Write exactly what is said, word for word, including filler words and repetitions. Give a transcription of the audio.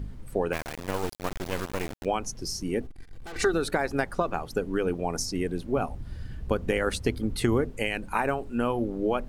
for that. I know as much as everybody wants to see it, I'm sure there's guys in that clubhouse that really want to see it as well. But they are sticking to it, and I don't know what